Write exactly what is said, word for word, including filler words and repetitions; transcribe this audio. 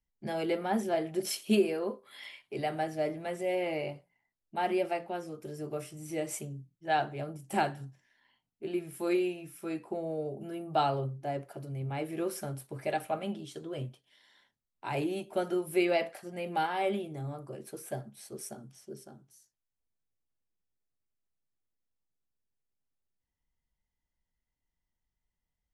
Não, ele é mais velho do que eu. Ele é mais velho, mas é. Maria vai com as outras, eu gosto de dizer assim, sabe? É um ditado. Ele foi, foi com no embalo da época do Neymar e virou Santos, porque era flamenguista doente. Aí, quando veio a época do Neymar, ele, não, agora eu sou Santos, sou Santos, sou Santos.